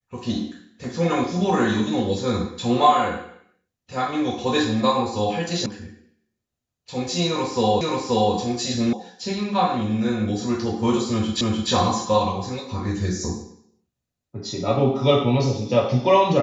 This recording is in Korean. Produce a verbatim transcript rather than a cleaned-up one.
그렇게 대통령 후보를 여기 놓은 것은 정말 대한민국 거대 정당으로서 할 짓이 정치인으로서 정치인으로서 정치 정 책임감 있는 모습을 더 보여줬으면 좋지, 좋지 않았을까라고 생각하게 됐어. 그치, 나도 그걸 보면서 진짜 부끄러운 줄